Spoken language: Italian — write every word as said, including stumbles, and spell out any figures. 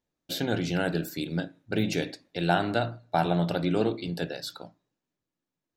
Nella versione originale del film, Bridget e Landa parlano tra di loro in tedesco.